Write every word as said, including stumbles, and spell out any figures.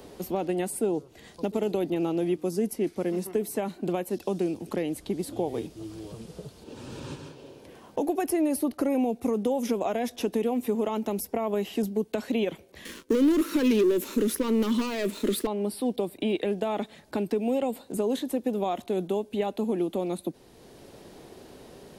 зведення сил. Напередодні на нові позиції перемістився двадцять один український військовий. Окупаційний суд Криму продовжив арешт чотирьом фігурантам справи Хізбут Тахрір. Ленур Халілов, Руслан Нагаєв, Руслан Месутов і Ельдар Кантемиров залишаться під вартою до п'ятого лютого наступного.